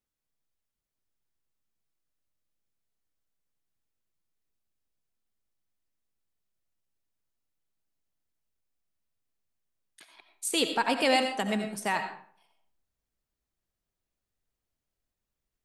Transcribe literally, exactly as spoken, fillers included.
Sí, pa- hay que ver también, o sea,